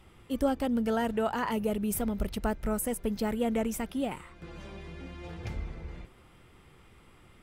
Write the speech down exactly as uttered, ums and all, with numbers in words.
itu akan menggelar doa agar bisa mempercepat proses pencarian dari Zakia.